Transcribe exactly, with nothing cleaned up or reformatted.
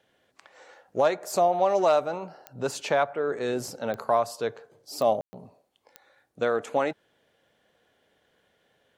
Like Psalm one eleven, this chapter is an acrostic psalm. There are twenty